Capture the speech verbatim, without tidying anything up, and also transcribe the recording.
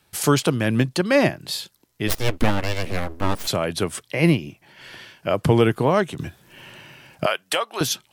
First Amendment demands is the ability to hear both sides of any uh, political argument. Uh, Douglas